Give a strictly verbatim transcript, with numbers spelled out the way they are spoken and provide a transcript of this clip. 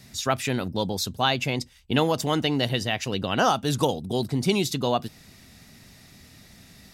disruption of global supply chains. You know what's one thing that has actually gone up is gold. Gold continues to go up.